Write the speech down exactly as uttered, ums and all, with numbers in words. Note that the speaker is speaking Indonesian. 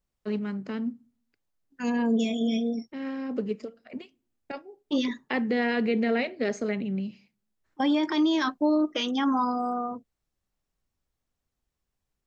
Kalimantan. Ah, iya, iya, iya. Ah, begitu. Ini kamu Iya. ada agenda lain nggak selain ini? Oh iya kan nih, aku kayaknya mau